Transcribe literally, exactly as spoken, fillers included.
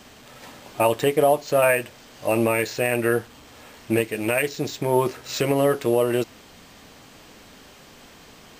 I'll take it outside on my sander, make it nice and smooth, similar to what it is.